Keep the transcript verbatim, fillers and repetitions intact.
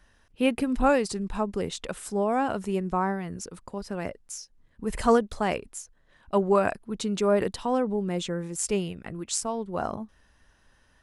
He had composed and published a Flora of the Environs of Cauteretz, with coloured plates, a work which enjoyed a tolerable measure of esteem and which sold well.